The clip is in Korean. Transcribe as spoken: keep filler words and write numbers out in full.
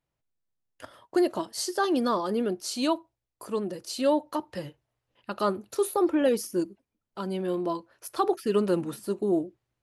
그니까 시장이나 아니면 지역 그런 데 지역 카페 약간 투썸 플레이스 아니면 막 스타벅스 이런 데는 못 쓰고